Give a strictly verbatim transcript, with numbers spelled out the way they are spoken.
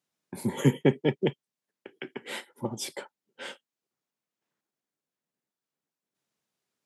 マジか。